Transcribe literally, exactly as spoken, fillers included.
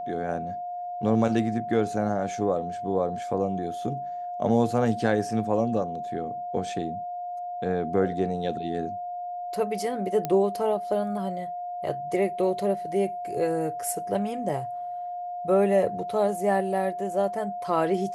diyor yani. Normalde gidip görsen ha şu varmış bu varmış falan diyorsun. Ama o sana hikayesini falan da anlatıyor o şeyin, e, bölgenin ya da yerin. Tabii canım, bir de doğu taraflarında hani, ya direkt doğu tarafı diye e, kısıtlamayayım da, böyle bu tarz yerlerde zaten tarih